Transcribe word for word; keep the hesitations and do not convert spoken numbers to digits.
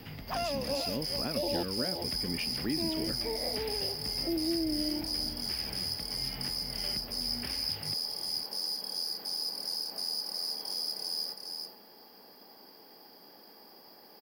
As for myself, I don't care a rap what the Commission's reasons were.